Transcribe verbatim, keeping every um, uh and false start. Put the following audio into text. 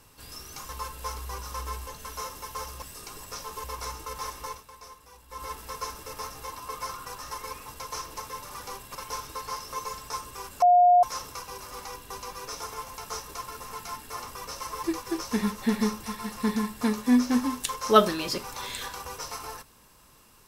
Love the music.